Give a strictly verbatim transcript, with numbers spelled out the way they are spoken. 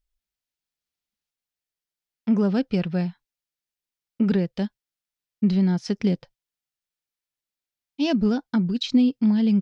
Глава первая. Грета. двенадцать лет. Я была обычной маленькой